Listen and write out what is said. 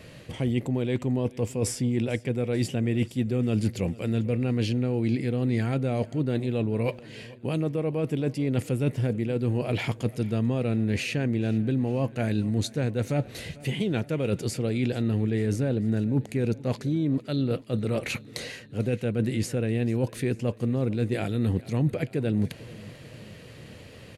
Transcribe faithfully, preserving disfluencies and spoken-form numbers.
أحييكم وإليكم التفاصيل. أكد الرئيس الأمريكي دونالد ترامب أن البرنامج النووي الإيراني عاد عقودا إلى الوراء، وأن الضربات التي نفذتها بلاده ألحقت دمارا شاملا بالمواقع المستهدفة، في حين اعتبرت إسرائيل أنه لا يزال من المبكر تقييم الأضرار. غداة بدء سريان وقف إطلاق النار الذي أعلنه ترامب، أكد المت...